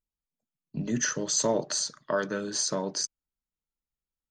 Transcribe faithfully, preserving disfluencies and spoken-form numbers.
Neutral salts are those salts